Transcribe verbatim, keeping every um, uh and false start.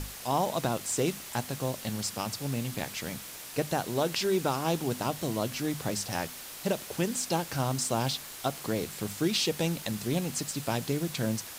All about safe, ethical, and responsible manufacturing. Get that luxury vibe without the luxury price tag. Hit up quince.com slash upgrade for free shipping and three sixty-five day returns